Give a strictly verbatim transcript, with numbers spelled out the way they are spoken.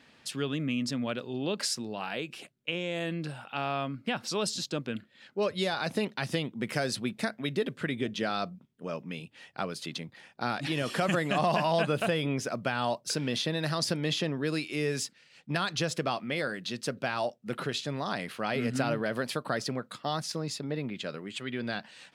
It really means and what it looks like. And um, yeah, so let's just jump in. Well, yeah, I think I think because we we did a pretty good job. Well, me, I was teaching, uh, you know, covering all, all the things about submission and how submission really is not just about marriage. It's about the Christian life, right? Mm-hmm. It's out of reverence for Christ, and we're constantly submitting to each other. We should be doing that